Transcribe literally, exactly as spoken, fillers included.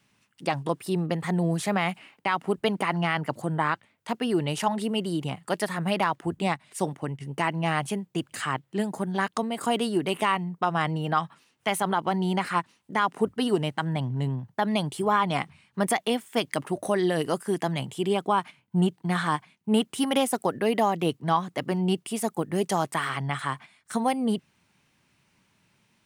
อย่างตัวพิมพ์เป็นธนูใช่ไหมดาวพุธเป็นการงานกับคนรักถ้าไปอยู่ในช่องที่ไม่ดีเนี่ยก็จะทำให้ดาวพุธเนี่ยส่งผลถึงการงานเช่นติดขัดเรื่องคนรักก็ไม่ค่อยได้อยู่ด้วยกันประมาณนี้เนาะแต่สำหรับวันนี้นะคะดาวพุธไปอยู่ในตำแหน่งหนึ่งตำแหน่งที่ว่าเนี่ยมันจะเอฟเฟคกับทุกคนเลยก็คือตำแหน่งที่เรียกว่านิดนะคะนิดที่ไม่ได้สะกดด้วยดอเด็กเนาะแต่เป็นนิดที่สะกดด้วยจอจานนะคะคำว่านิด